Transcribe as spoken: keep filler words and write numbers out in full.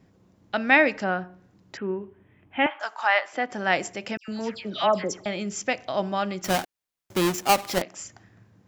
America, too, has acquired satellites that can be moved in orbit and inspect or monitor space objects.